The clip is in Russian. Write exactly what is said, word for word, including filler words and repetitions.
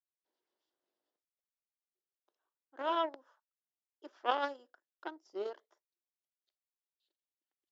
рауф и фаик концерт